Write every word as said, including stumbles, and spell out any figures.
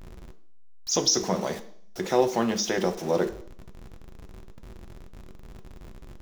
Subsequently, the California State Athletic